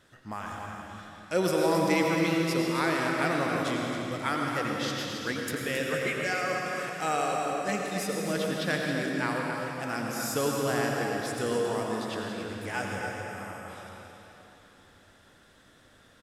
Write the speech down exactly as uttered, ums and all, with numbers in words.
My, it was a long day for me, so I am, I don't know about you, but I'm heading straight to bed right now. Uh, thank you so much for checking it out, and I'm so glad that we're still on this journey together.